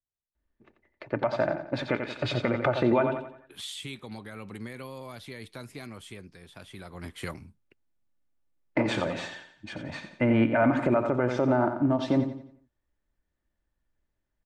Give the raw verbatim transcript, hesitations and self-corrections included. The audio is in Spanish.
¿Qué te pasa? ¿Eso que, eso que les pasa igual? Sí, como que a lo primero, así a distancia, no sientes así la conexión. Eso es, eso es. Y además que la otra persona no siente